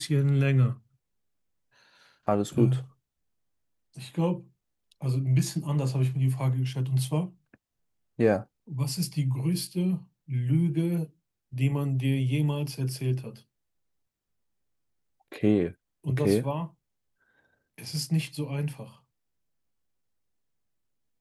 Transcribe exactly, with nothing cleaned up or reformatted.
bisschen länger. Alles Äh, gut. Ich glaube, also ein bisschen anders habe ich mir die Frage gestellt. Und zwar, Ja. was ist die größte Lüge, die man dir jemals erzählt hat? Okay. Und das Okay. war, es ist nicht so einfach.